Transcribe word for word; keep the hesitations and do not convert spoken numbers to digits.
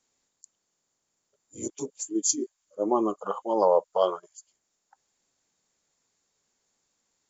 ютуб включи романа крахмалова по английски